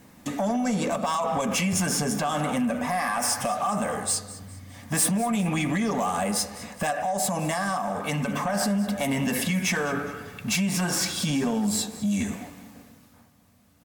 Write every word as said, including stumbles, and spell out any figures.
only about what Jesus has done in the past to others. This morning we realize that also now, in the present and in the future, Jesus heals you.